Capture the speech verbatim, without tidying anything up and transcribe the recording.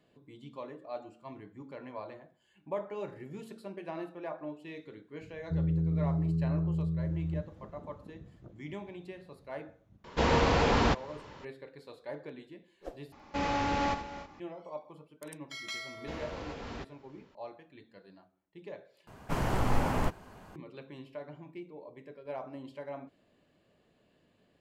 PG college, आज उसका हम रिव्यू करने वाले हैं। बट रिव्यू सेक्शन पे जाने से पहले आप लोगों से एक रिक्वेस्ट रहेगा कि अभी तक अगर आपने इस चैनल को सब्सक्राइब नहीं किया तो फटाफट से वीडियो के नीचे सब्सक्राइब प्रेस करके सब्सक्राइब कर लीजिए, जिस तो आपको सबसे पहले नोटिफिकेशन मिल जाएगा। नोटिफिकेशन को भी ऑल पे क्लिक कर देना, ठीक है। मतलब कि इंस्टाग्राम की, तो अभी तक अगर आपने इंस्टाग्राम